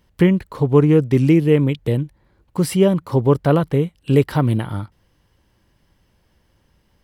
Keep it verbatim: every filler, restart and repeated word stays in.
Print ᱠᱷᱚᱵᱚᱨᱤᱭᱟᱹ ᱫᱤᱞᱞᱤ ᱨᱮ ᱢᱤᱫᱴᱮᱱ ᱠᱩᱥᱤᱭᱟᱱ ᱠᱷᱚᱵᱚᱨ ᱛᱟᱞᱟᱛᱮ ᱞᱮᱠᱷᱟ ᱢᱮᱱᱟᱜᱼᱟ ᱾